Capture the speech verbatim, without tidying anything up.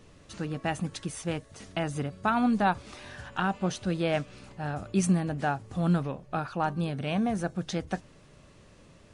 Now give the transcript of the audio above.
što je pesnički svet Ezre Pounda, a pošto je uh, iznenada ponovo uh, hladnije vreme, za početak